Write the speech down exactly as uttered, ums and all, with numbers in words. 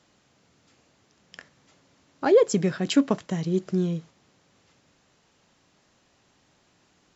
а я тебе хочу повторить ней